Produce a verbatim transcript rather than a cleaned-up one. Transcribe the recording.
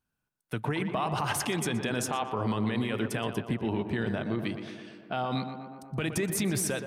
The great Bob Hoskins and Dennis Hopper, among many other talented people who appear in that movie. Um, but it did seem to set